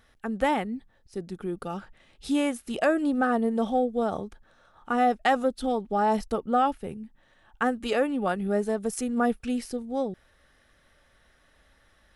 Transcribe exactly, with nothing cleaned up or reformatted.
And then, said the Gruagach, he is the only man in the whole world I have ever told why I stopped laughing, and the only one who has ever seen my fleece of wool.